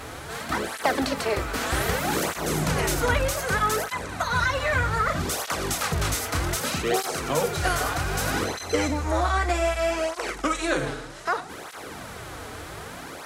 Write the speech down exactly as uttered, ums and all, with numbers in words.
I'm seventy-two. This place is on fire! Shit. Oh. Good morning. Who are you?